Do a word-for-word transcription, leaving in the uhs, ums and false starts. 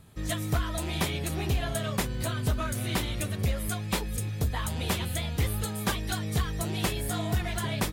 Just follow me, cause we need a little controversy, cause it feels so empty without me. I said this looks like a job for me, so everybody